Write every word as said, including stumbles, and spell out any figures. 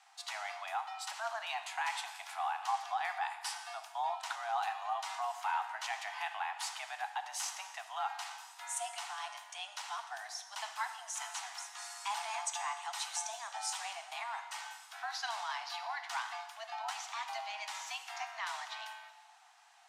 steering wheel, stability and traction control, and multiple airbags. The bold grille and low-profile projector headlamps give it a, a distinctive look. Say goodbye to dinged bumpers with the parking sensors. Advanced Track helps you stay on the straight and narrow. Personalize your drive with voice-activated sync technology.